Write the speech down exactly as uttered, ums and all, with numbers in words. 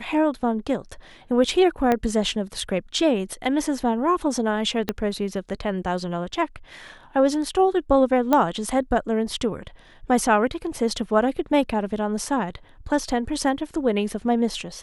Harold von Gilt, in which he acquired possession of the scraped jades, and Missus Van Raffles and I shared the proceeds of the ten thousand dollar check, I was installed at Bolivar Lodge as head butler and steward, my salary to consist of what I could make out of it on the side, plus ten per cent of the winnings of my mistress,